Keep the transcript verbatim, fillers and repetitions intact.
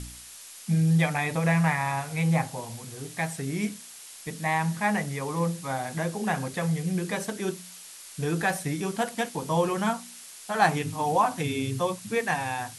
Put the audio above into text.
Ừ, dạo này tôi đang là nghe nhạc của một nữ ca sĩ Việt Nam khá là nhiều luôn, và đây cũng là một trong những nữ ca sĩ yêu nữ ca sĩ yêu thích nhất của tôi luôn á, đó là Hiền Hồ á. Thì tôi không biết là